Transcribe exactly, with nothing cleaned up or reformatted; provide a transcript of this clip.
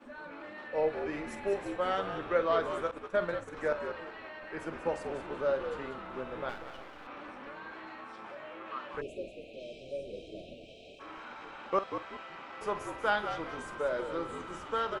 of the sports fan who realises that ten minutes to go it's impossible for their team to win the match. But substantial despair. There's a despair that